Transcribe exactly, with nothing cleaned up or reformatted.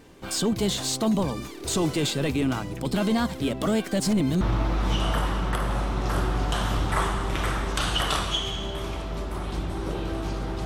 Soutěž s tombolou. Soutěž Regionální potravina je projekt ceny mil...